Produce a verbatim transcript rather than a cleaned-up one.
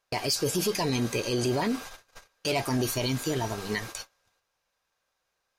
Específicamente el diván era con diferencia la dominante.